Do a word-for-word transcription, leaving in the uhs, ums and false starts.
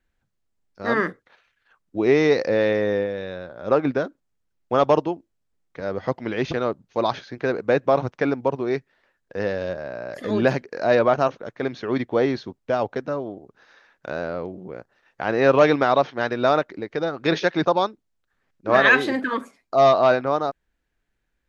تمام. امم. وايه آه الراجل ده، وانا برضو ك- بحكم العيش هنا فوق عشر سنين كده بقيت بعرف اتكلم برضو ايه آه سعودي. اللهجه. ايوه بقيت اعرف اتكلم سعودي كويس وبتاع وكده و... آه و... يعني ايه الراجل ما يعرفش يعني لو انا ك- كده غير شكلي طبعا. لو ما انا يعرفش ان ايه انت مصري. اه اه لان هو انا